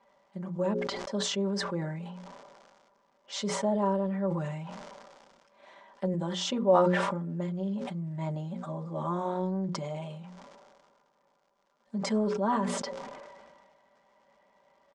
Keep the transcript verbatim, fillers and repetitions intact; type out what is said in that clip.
and wept till she was weary. She set out on her way, and thus she walked for many and many a long day, until at last